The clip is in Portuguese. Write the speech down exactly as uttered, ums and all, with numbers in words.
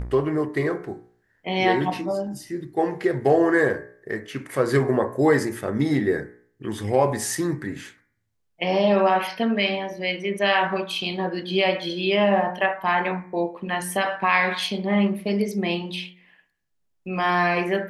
todo o meu tempo. E É, aí eu tinha acaba. esquecido como que é bom, né? É tipo fazer alguma coisa em família, uns hobbies simples. É, eu acho também, às vezes a rotina do dia a dia atrapalha um pouco nessa parte, né? Infelizmente. Mas eu